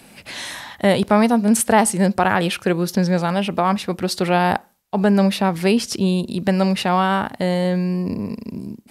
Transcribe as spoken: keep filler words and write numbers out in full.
I pamiętam ten stres i ten paraliż, który był z tym związany, że bałam się po prostu, że o, będę musiała wyjść i, i będę musiała ym,